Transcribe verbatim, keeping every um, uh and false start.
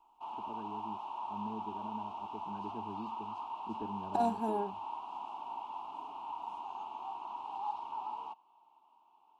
¿Qué pasaría si ambos llegaran a, a proponer ese jueguito y terminaran en todo? Ajá.